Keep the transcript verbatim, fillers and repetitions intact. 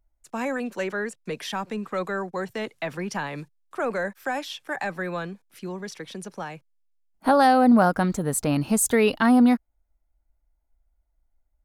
Inspiring flavors make shopping Kroger worth it every time. Kroger, fresh for everyone. Fuel restrictions apply. Hello and welcome to This Day in History. I am your